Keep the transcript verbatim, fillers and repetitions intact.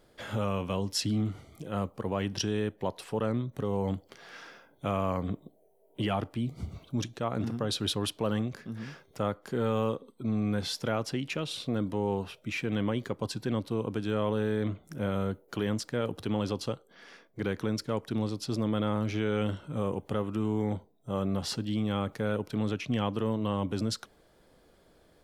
velcí provideři platform pro E R P, tomu říká Enterprise mm. Resource Planning, mm. tak nestrácejí čas nebo spíše nemají kapacity na to, aby dělali klientské optimalizace, kde klientská optimalizace znamená, že opravdu nasadí nějaké optimalizační jádro na business